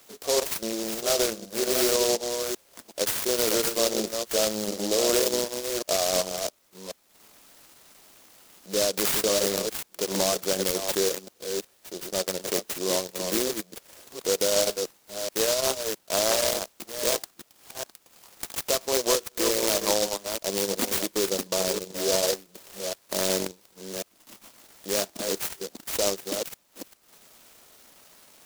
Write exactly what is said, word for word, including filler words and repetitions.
post another video as soon as this one's done loading. Uh, yeah, just showing the mods I made to it. It's not going to take too long to do. But, uh, yeah, uh, yeah. Definitely worth doing at home. I mean, it's cheaper than buying in the yard. And, yeah, it sounds good.